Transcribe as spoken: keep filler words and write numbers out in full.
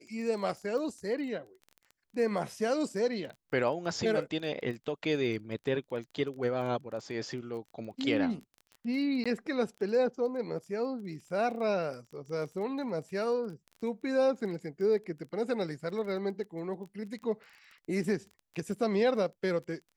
y demasiado seria, güey. Demasiado seria. Pero aún así Pero... mantiene el toque de meter cualquier huevada, por así decirlo, como sí, quiera. Sí, es que las peleas son demasiado bizarras. O sea, son demasiado estúpidas en el sentido de que te pones a analizarlo realmente con un ojo crítico y dices, ¿qué es esta mierda? Pero te,